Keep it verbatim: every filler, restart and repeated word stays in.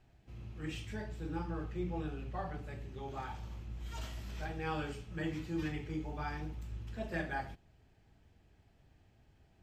restricts the number of people in the department that can go buy. Right now there's maybe too many people buying. Cut that back.